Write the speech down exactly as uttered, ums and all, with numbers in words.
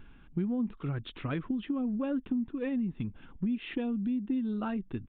We won't grudge trifles. You are welcome to anything. We shall be delighted.